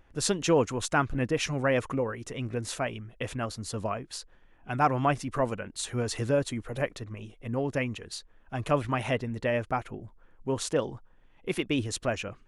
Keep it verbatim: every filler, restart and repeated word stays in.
The Saint George will stamp an additional ray of glory to England's fame if Nelson survives, and that Almighty Providence, who has hitherto protected me in all dangers, and covered my head in the day of battle, will still, if it be his pleasure,